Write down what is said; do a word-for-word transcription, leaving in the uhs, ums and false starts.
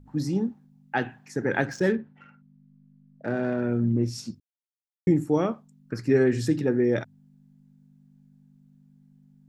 cousine qui s'appelle Axel. Euh, mais si, une fois, parce que je sais qu'il avait